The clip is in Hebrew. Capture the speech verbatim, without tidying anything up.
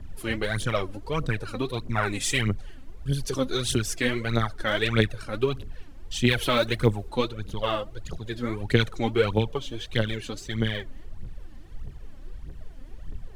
מפריעים בעניין של האבוקות, ההתאחדות רק מענישים. אני חושב שצריך להיות איזשהו הסכם בין הקהלים להתאחדות, שיהיה אפשר להדליק אבוקות בצורה בטיחותית ומבוקרת כמו באירופה, שיש קהלים שעושים